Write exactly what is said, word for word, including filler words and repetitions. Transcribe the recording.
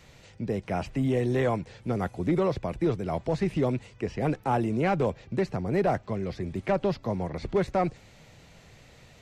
de Castilla y León. No han acudido los partidos de la oposición, que se han alineado de esta manera con los sindicatos como respuesta